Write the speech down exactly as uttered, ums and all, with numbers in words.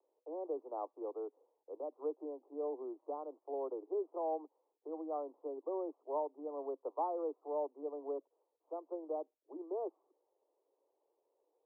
and as an outfielder. And that's Rick Ankiel, who's down in Florida at his home. Here we are in Saint Louis. We're all dealing with the virus. We're all dealing with something that we miss.